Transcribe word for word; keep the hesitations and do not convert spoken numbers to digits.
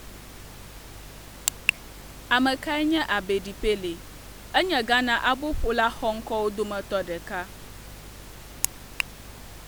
Ame kae nye Abedi Pele. Enye Ghana aboƒola xɔŋkɔwo dometɔ ɖeka.